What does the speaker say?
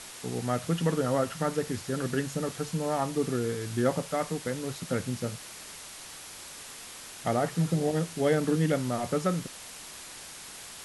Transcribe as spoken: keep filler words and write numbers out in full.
وما تاخدش برضه يعني، هو تشوف واحد زي كريستيانو أربعين سنه وتحس ان هو عنده اللياقه بتاعته كانه لسه ثلاثين سنه. على عكس ممكن واي- وايان روني لما اعتزل